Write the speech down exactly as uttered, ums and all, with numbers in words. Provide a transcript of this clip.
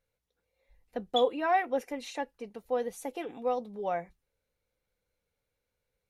The boatyard was constructed before the Second World War.